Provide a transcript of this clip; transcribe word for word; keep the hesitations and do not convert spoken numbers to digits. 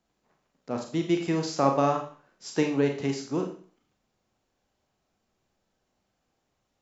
Does B B Q Sambal Sting Ray taste good?